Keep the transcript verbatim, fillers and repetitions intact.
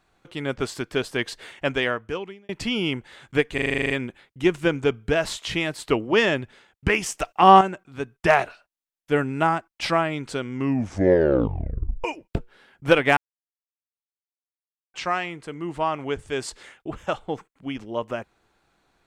looking at the statistics, and they are building a team that can give them the best chance to win based on the data. They're not trying to move on. Oop, that a guy trying to move on with this. Well, we love that.